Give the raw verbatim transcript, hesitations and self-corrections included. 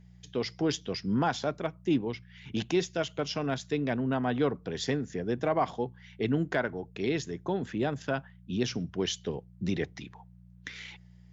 estos puestos más atractivos y que estas personas tengan una mayor presencia de trabajo en un cargo que es de confianza y es un puesto directivo.